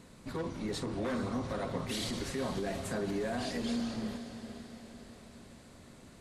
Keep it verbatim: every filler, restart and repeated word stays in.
Y eso es bueno, ¿no?, para cualquier institución, la estabilidad en